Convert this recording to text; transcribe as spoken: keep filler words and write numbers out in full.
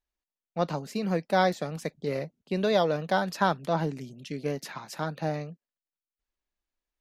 我頭先去街上食嘢，見到有兩間差唔多係連住嘅茶餐廳